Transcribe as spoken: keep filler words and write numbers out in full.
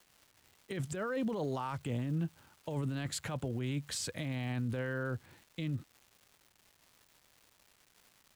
if they're able to lock in over the next couple weeks and they're in